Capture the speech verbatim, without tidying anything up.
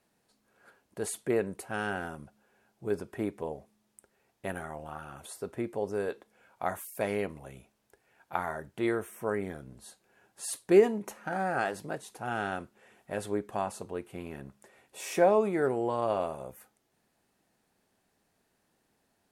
to spend time with the people in our lives, the people that are family, our dear friends. Spend time, as much time as we possibly can. Show your love